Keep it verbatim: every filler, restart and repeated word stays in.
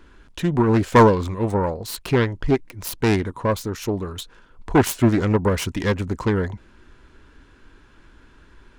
Two burly fellows in overalls, carrying pick and spade across their shoulders, pushed through the underbrush at the edge of the clearing.